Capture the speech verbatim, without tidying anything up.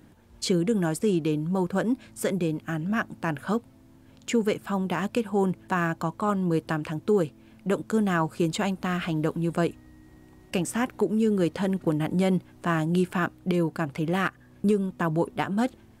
Chứ đừng nói gì đến mâu thuẫn dẫn đến án mạng tàn khốc. Chu Vệ Phong đã kết hôn và có con mười tám tháng tuổi. Động cơ nào khiến cho anh ta hành động như vậy? Cảnh sát cũng như người thân của nạn nhân và nghi phạm đều cảm thấy lạ, nhưng Tào Bội đã mất.